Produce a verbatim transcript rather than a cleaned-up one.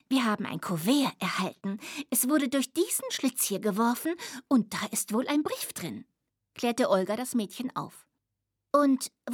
Wir haben ein Kuvert erhalten. Es wurde durch diesen Schlitz hier geworfen und da ist wohl ein Brief drin, klärte Olga das Mädchen auf. Und